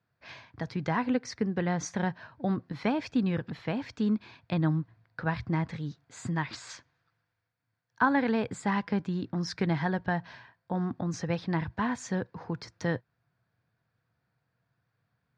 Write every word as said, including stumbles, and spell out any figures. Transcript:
dat u dagelijks kunt beluisteren om vijftien uur vijftien en om kwart na drie 's nachts. Allerlei zaken die ons kunnen helpen om onze weg naar Pasen goed te